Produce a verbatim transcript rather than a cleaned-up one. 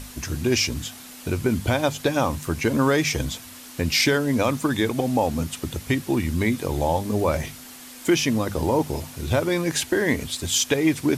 and traditions that have been passed down for generations, and sharing unforgettable moments with the people you meet along the way. Fishing like a local is having an experience that stays with